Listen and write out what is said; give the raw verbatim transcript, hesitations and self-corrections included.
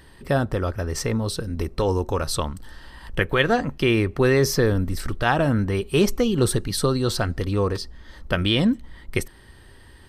Te lo agradecemos de todo corazón. Recuerda que puedes disfrutar de este y los episodios anteriores. También que